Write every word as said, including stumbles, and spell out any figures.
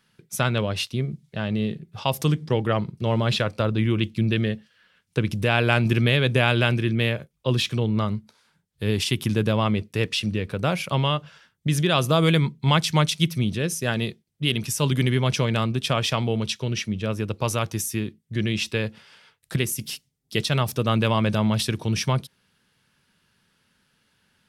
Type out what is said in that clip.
Senle başlayayım. Yani haftalık program normal şartlarda Euroleague gündemi tabii ki değerlendirmeye ve değerlendirilmeye alışkın olunan e, şekilde devam etti hep şimdiye kadar. Ama biz biraz daha böyle maç maç gitmeyeceğiz. Yani diyelim ki salı günü bir maç oynandı. Çarşamba o maçı konuşmayacağız ya da pazartesi günü işte klasik geçen haftadan devam eden maçları konuşmak